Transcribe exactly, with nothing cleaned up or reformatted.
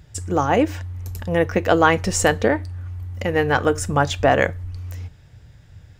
live. I'm going to click Align to Center, and then that looks much better.